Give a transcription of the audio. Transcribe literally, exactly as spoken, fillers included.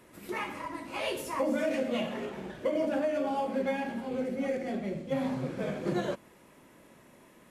Hoe ver is het nog? We moeten helemaal op de bergen van de rivierencamping. Ja.